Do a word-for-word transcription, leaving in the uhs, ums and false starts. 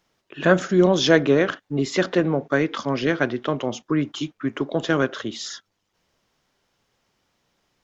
L'influence Jagger n'est certainement pas étrangère à des tendances politiques plutôt conservatrices.